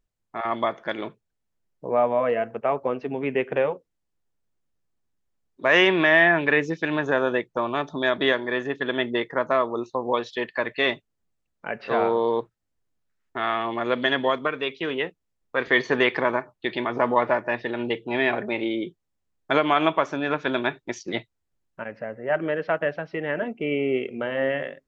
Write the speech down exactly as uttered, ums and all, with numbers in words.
हाँ, बात कर लूँ। वाह वाह यार, बताओ कौन सी मूवी देख रहे हो? भाई मैं अंग्रेजी फिल्में ज्यादा देखता हूँ ना, तो मैं अभी अंग्रेजी फिल्म एक देख रहा था, वुल्फ ऑफ वॉल स्ट्रीट करके। अच्छा। तो हाँ, मतलब मैंने बहुत बार देखी हुई है, पर फिर से देख रहा था क्योंकि मजा बहुत आता है फिल्म देखने में, और मेरी मतलब मान लो पसंदीदा फिल्म है इसलिए। अच्छा अच्छा यार, मेरे साथ ऐसा सीन है ना कि मैं